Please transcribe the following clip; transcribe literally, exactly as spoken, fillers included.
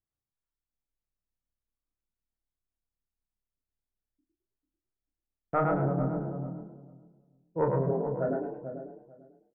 हाँ हाँ हाँ हाँ हाँ हाँ। ओहो।